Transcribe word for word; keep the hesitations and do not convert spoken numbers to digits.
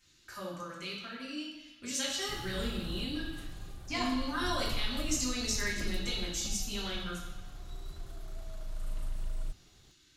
co-birthday party, which is actually like, really mean. Yeah. And meanwhile, like Emily's doing this very human thing, like she's feeling her